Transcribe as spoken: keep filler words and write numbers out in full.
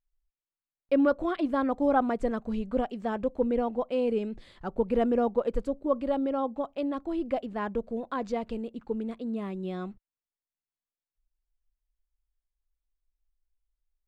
imwe kwa ithano kuhura maita na kuhingura ithanduku mirongo iri kuongerera mirongo itatu kuongerera mirongo ina kuhinga ithanduku anja yake ni ikumi na inyanya.